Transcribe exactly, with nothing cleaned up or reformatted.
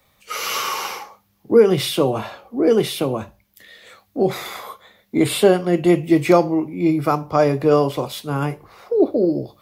Really sore, really sore. Oof, you certainly did your job, you vampire girls, last night. Ooh.